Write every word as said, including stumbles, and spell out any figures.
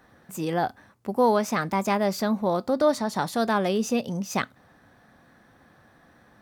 极了。不过我想大家的生活多多少少受到了一些影响。